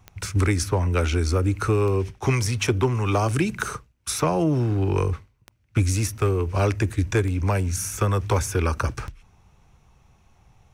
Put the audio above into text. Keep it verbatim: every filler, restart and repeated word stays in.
vrei să o angajezi? Adică, cum zice domnul Lavric, sau există alte criterii mai sănătoase la cap?